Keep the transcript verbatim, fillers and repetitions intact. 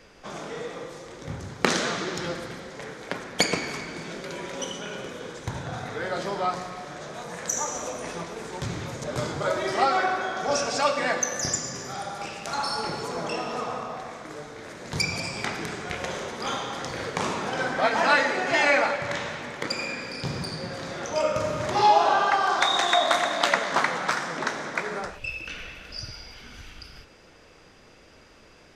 Giova. Možeš šalti, ne? Daj, daj, tijela.